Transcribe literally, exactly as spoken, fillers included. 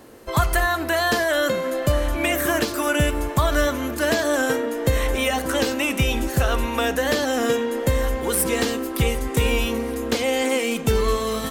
Otamdan mehr ko'rib onamdan yaqin eding hammadan o'zgarib ketding ey do'st.